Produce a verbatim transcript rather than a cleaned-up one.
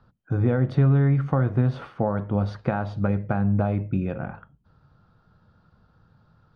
The artillery for this fort was cast by Panday Pira.